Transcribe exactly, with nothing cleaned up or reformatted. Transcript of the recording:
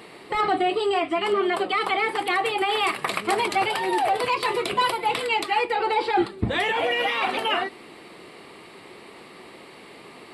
पिता को देखेंगे, जगन हम को क्या करे तो क्या भी नहीं है, हमें जगन तेलुगुदेशम के पिता को देखेंगे। जय तेलुगुदेशम।